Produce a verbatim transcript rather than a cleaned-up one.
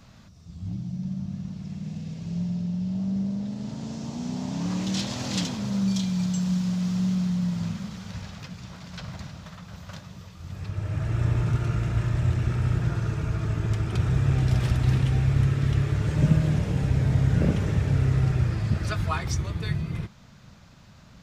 Is that flag still up there?